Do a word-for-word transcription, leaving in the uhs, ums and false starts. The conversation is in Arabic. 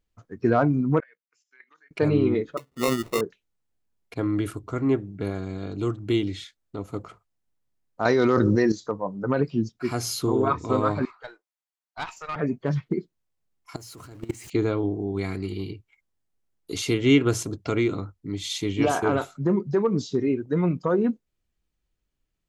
جدعان مرعب. بس الجزء التاني كان خد لونج شوية. كان بيفكرني بلورد بيليش لو فاكره. ايوه لورد بيلز طبعا، ده ملك السبيتش، حاسه هو احسن واحد اه يتكلم. احسن واحد يتكلم. حاسه خبيث كده ويعني شرير، بس بالطريقة مش شرير لا انا صرف. ديمون, ديمون مش شرير، ديمون طيب.